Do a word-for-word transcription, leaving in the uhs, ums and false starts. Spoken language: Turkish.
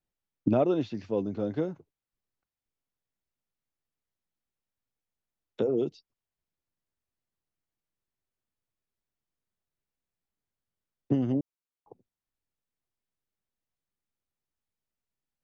Nereden iş teklifi aldın kanka? Evet. Hı hı.